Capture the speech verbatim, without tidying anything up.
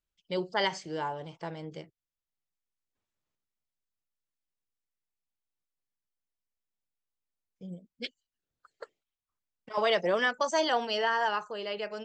Me gusta la ciudad, honestamente. Sí. No, bueno, pero una cosa es la humedad abajo del aire